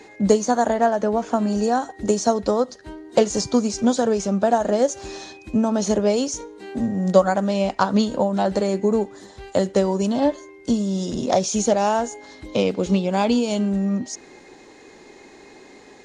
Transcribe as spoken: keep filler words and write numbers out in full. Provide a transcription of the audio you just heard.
deixa darrere la teua família, deixa-ho tot, els estudis no serveixen per a res, només serveix donar-me a mi o un altre gurú el teu diner i així seràs eh, pues, milionari en